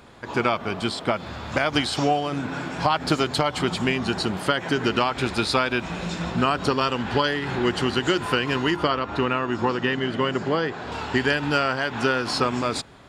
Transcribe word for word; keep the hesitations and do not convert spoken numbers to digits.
It up. It just got badly swollen, hot to the touch, which means it's infected. The doctors decided not to let him play, which was a good thing, and we thought up to an hour before the game he was going to play. He then uh, had uh, some uh,